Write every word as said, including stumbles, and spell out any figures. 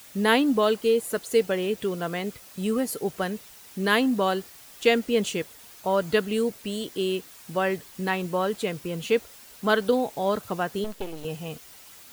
Nine ball के सबसे बड़े tournament US open, nine ball championship और W P a world nine ball championship मर्दों और ख़वातीन के लिए हैं।